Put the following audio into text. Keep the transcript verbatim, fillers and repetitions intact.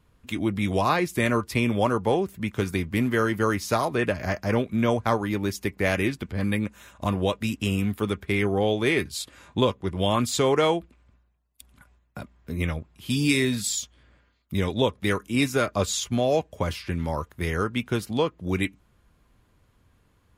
It would be wise to entertain one or both because they've been very, very solid. I, I don't know how realistic that is depending on what the aim for the payroll is. Look, with Juan Soto, uh, you know, he is, you know, look, there is a, a small question mark there because, look, would it